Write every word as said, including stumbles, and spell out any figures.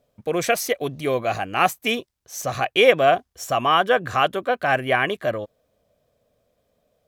पुरुषस्य उद्योगः नास्ति, सः एव समाजघातुककार्याणि करोति।